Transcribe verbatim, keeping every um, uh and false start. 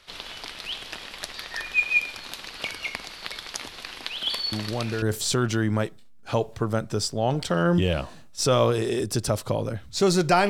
Wonder if surgery might help prevent this long term. Yeah. So it's a tough call there. So is a dynasty